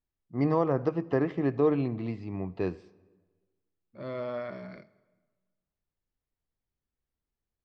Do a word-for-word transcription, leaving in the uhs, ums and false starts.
مين هو الهداف التاريخي للدوري الانجليزي ممتاز؟ آه